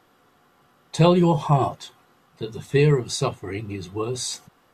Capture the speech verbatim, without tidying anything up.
Tell your heart that the fear of suffering is worse